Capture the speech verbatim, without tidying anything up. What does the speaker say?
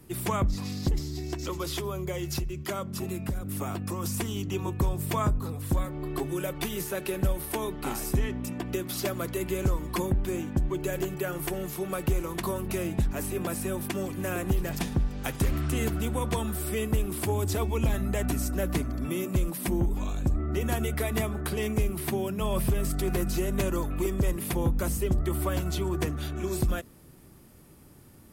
Ifwap no bashuanga ichidi cup chidi cup fa proceed mu konfak konfak kubula pisa ke no focus set dep shama tegelo nkope budali ndamfumfu magelo nkonke I see myself move na nina addictive ni wabom feeling for chabulan that is nothing meaningful nina nikani I'm clinging for no offense to the general women folk I seem to find you then lose my